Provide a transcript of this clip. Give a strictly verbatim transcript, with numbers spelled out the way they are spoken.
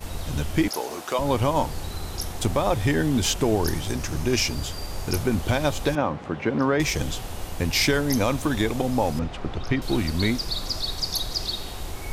and the people who call it home. It's about hearing the stories and traditions that have been passed down for generations and sharing unforgettable moments with the people you meet